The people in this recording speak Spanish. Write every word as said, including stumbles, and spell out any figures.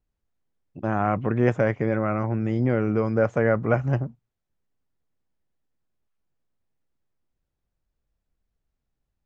Ah, porque ya sabes que mi hermano es un niño, él de dónde va a sacar plata.